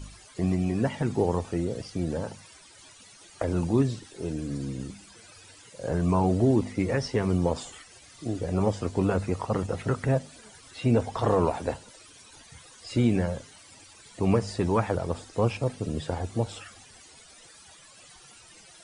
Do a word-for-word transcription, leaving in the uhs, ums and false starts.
إن الناحية الجغرافية سيناء الجزء الموجود في آسيا من مصر، يعني مصر كلها في قارة أفريقيا، سيناء في قارة لوحدها. سيناء تمثل واحد على ستاشر من مساحة مصر.